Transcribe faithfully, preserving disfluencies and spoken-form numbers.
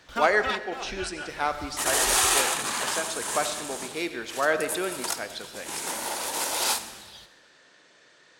Why are people choosing to have these types of essentially questionable behaviors? Why are they doing these types of things?